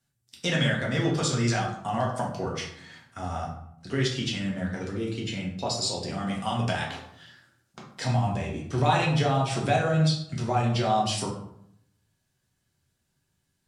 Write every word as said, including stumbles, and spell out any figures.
in America. Maybe we'll put some of these out on our front porch. Uh, the greatest keychain in America, the Brigade keychain plus the Salty Army on the back. Come on, baby. Providing jobs for veterans and providing jobs for